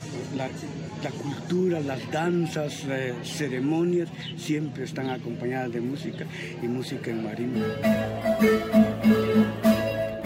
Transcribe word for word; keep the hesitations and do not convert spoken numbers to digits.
La, la cultura, las danzas, eh, ceremonias, siempre están acompañadas de música y música en marimba.